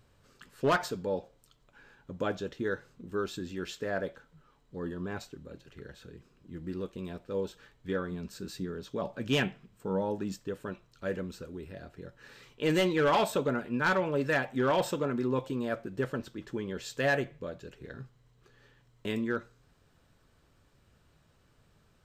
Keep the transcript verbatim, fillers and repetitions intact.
flexible budget here versus your static or your master budget here. So you'll be looking at those variances here as well. Again, for all these different items that we have here. And then you're also going to, not only that, you're also going to be looking at the difference between your static budget here and your